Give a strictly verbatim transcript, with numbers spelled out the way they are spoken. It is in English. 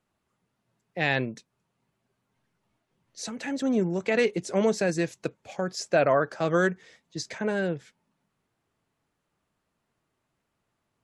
And sometimes when you look at it, it's almost as if the parts that are covered just kind of